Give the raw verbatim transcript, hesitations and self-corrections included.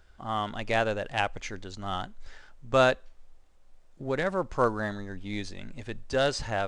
Um, I gather that Aperture does not. But whatever programmer you're using, if it does have